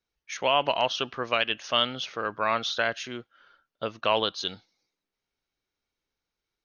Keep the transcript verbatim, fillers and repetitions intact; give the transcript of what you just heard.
Schwab also provided funds for a bronze statue of Gallitzin.